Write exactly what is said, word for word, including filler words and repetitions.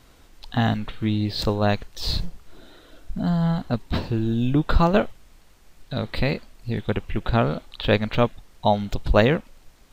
and we select uh, a blue color. Okay, here we got a blue color. Drag and drop on the player.